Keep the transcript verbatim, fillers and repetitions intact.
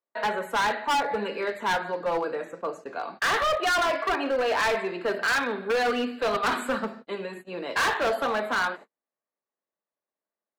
as a side part, then the ear tabs will go where they're supposed to go. I hope y'all like Courtney the way I do, because I'm really feeling myself in this unit. I feel summertime.